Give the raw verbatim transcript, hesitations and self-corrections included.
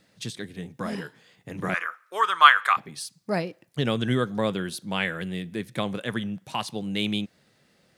just are getting brighter and brighter. Or they're Meyer copies. Right. You know, the New York brothers, Meyer, and they, they've gone with every possible naming